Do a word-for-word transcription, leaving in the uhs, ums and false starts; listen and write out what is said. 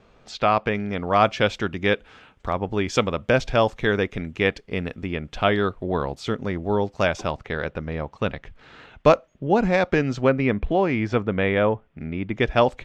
stopping in Rochester to get probably some of the best health care they can get in the entire world. Certainly world-class health care at the Mayo Clinic. But what happens when the employees of the Mayo need to get health